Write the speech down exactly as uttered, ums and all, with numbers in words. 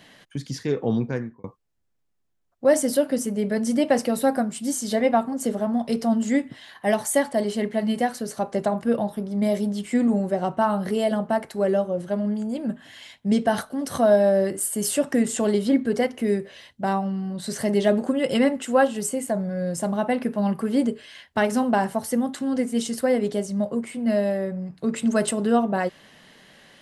tout ce qui serait en montagne, quoi. Ouais, c'est sûr que c'est des bonnes idées parce qu'en soi, comme tu dis, si jamais par contre c'est vraiment étendu, alors certes, à l'échelle planétaire, ce sera peut-être un peu entre guillemets ridicule où on verra pas un réel impact ou alors euh, vraiment minime. Mais par contre, euh, c'est sûr que sur les villes, peut-être que bah, on, ce serait déjà beaucoup mieux. Et même, tu vois, je sais, ça me, ça me rappelle que pendant le Covid, par exemple, bah, forcément, tout le monde était chez soi, il y avait quasiment aucune, euh, aucune voiture dehors. Bah,